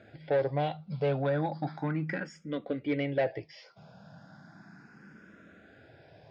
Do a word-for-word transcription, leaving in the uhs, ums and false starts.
Forma de huevo o cónicas, no contienen látex.